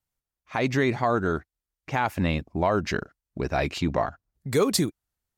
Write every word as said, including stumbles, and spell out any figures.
Hydrate harder, caffeinate larger with I Q Bar. Go to